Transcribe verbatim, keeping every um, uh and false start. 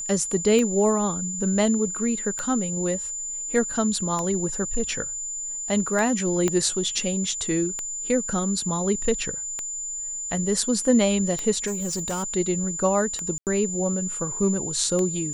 As the day wore on, the men would greet her coming with, "Here comes Molly with her pitcher," and gradually this was changed to, "Here comes Molly Pitcher." And this was the name that history has adopted in regard to the brave woman for whom it was so used.